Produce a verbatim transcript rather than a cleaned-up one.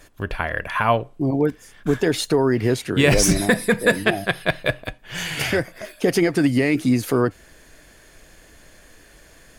retired. How well, with with their storied history. Yes. I mean, I, and, uh, they're catching up to the Yankees for